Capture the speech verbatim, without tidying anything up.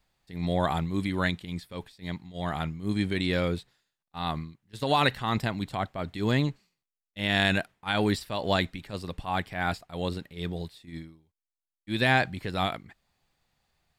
more on movie rankings, focusing more on movie videos. Um, just a lot of content we talked about doing. And I always felt like because of the podcast, I wasn't able to do that because I'm